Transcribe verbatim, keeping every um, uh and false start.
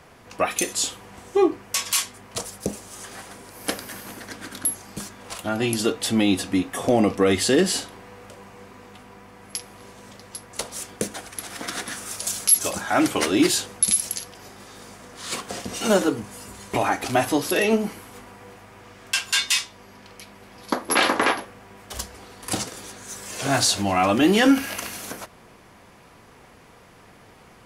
brackets. Woo. Now these look to me to be corner braces. Got a handful of these. Another black metal thing. There's some more aluminium.